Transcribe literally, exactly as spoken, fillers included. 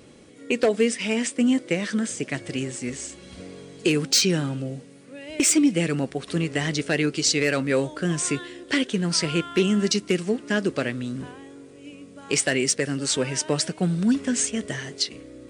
E talvez restem eternas cicatrizes. Eu te amo. E se me der uma oportunidade, farei o que estiver ao meu alcance para que não se arrependa de ter voltado para mim. Estarei esperando sua resposta com muita ansiedade.